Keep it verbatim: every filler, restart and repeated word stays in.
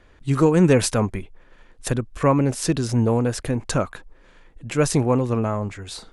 "You go in there, Stumpy," said a prominent citizen known as Kentuck, addressing one of the loungers.